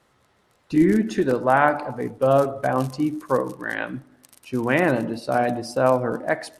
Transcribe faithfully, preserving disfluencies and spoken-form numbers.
Due to the lack of a bug bounty program, Joanna decided to sell her Xbox